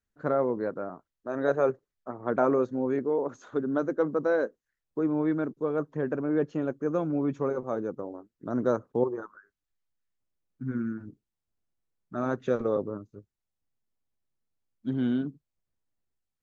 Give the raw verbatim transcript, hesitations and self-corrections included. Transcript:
खराब हो गया था। मैंने कहा चल हटा लो इस मूवी को। तो मैं तो कभी पता है, कोई मूवी मेरे को अगर थिएटर में भी अच्छी नहीं लगती है, तो मूवी छोड़ के भाग जाता हूँ मैं। मैंने कहा हो गया भाई। हम्म। मैंने कहा चलो अब यहाँ से। हम्म।